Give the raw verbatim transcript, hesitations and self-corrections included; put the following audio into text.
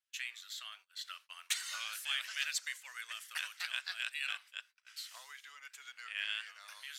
change the song list up on uh, five minutes before we left the hotel. You know, it's always doing it to the new yeah. guy, you know.